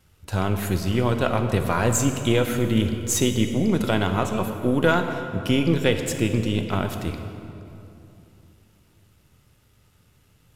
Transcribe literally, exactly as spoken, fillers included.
Für Sie heute Abend der Wahlsieg eher für die C D U mit Rainer Haseloff oder gegen rechts, gegen die AfD?